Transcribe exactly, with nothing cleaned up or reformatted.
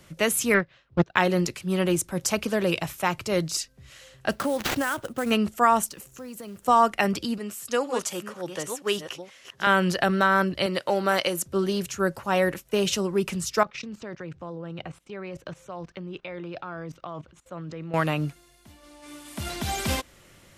This year, with island communities particularly affected. A cold snap bringing frost, freezing fog and even snow will take hold this week. And a man in Omagh is believed to require facial reconstruction surgery following a serious assault in the early hours of Sunday morning.